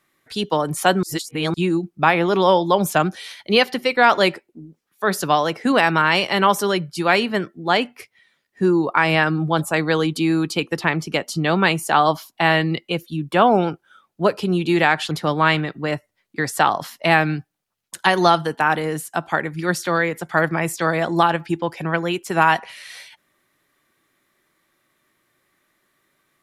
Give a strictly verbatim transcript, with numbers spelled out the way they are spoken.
people, and suddenly they you by your little old lonesome, and you have to figure out, like, first of all, like, who am I? And also, like, do I even like who I am once I really do take the time to get to know myself? And if you don't, what can you do to actually to alignment with yourself? And I love that that is a part of your story. It's a part of my story. A lot of people can relate to that.